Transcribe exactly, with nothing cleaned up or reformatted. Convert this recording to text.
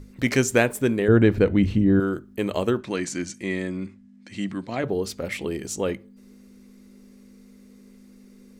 Because that's the narrative that we hear in other places in the Hebrew Bible, especially. It's like